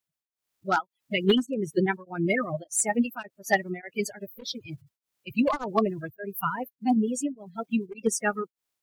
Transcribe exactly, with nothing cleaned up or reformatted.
Well, magnesium is the number one mineral that seventy-five percent of Americans are deficient in. If you are a woman over thirty-five, magnesium will help you rediscover